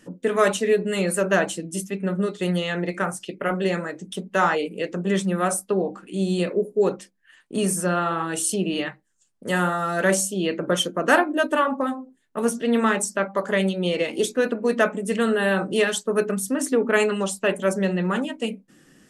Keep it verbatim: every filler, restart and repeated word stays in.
первоочередные задачи, действительно внутренние американские проблемы, это Китай, это Ближний Восток и уход из Сирии, России, это большой подарок для Трампа, воспринимается так, по крайней мере, и что это будет определенное, и что в этом смысле Украина может стать разменной монетой